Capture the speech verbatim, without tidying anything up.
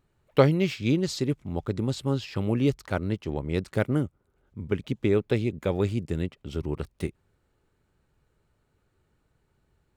تۄہہ نِش ییہِ نہٕ صرف مقدمس منٛز شمولیت کرنٕچ وۄمید کرنہٕ، بلکہ پیٚیَو تۄہہ گوٲہی دِنٕچ ضروٗرت تہِ۔